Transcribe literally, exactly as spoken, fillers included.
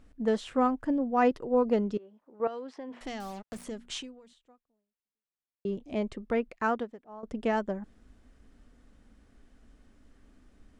The shrunken white organdy rose and fell as if she were struggling and to break out of it altogether.